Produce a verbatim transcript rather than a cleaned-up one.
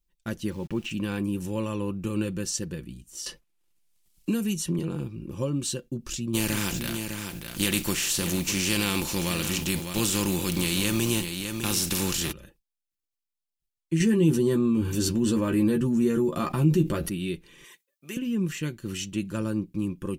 ať jeho počínání volalo do nebe sebevíc. Navíc měla Holmese upřímně ráda, jelikož se vůči ženám choval vždy pozoruhodně jemně a zdvořile. Ženy v něm vzbuzovaly nedůvěru a antipatii, byl jim však vždy galantním proti